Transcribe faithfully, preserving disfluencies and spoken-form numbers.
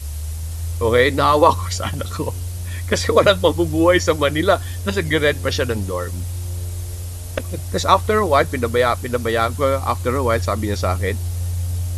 Okay, naawa ko sa anak ko. Kasi walang mabubuhay sa Manila. Tapos nag-rent pa siya ng dorm. Tapos after a while, pinabaya, pinabayaan ko, after a while, sabi niya sa akin,